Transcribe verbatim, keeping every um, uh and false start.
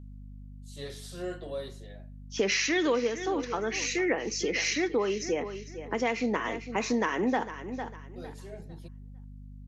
写诗多一些，写诗多一些，宋朝的诗人写诗多一些，而且还是男，还是男的。对，其实